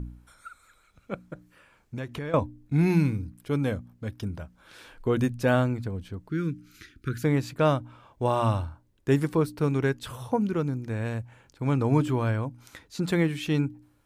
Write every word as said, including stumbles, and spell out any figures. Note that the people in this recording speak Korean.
맥혀요. 음, 좋네요. 맥힌다. 골디짱 적어주셨고요. 박성혜 씨가 와, 데이비드 포스터 노래 처음 들었는데 정말 너무 좋아요. 신청해 주신